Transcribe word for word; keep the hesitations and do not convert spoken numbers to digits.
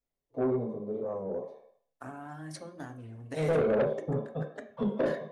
보이는 분들이 많은 것 같아요. 아, 저는 아니에요. 네.